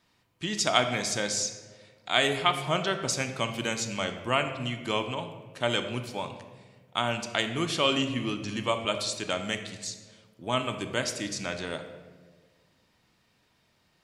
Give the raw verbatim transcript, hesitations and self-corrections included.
Peter Agnes says, I have one hundred percent confidence in my brand new governor, Caleb Mutfwang, and I know surely he will deliver Plateau State and make it one of the best states in Nigeria.